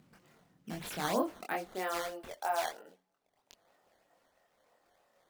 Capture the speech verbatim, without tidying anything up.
myself. I found um,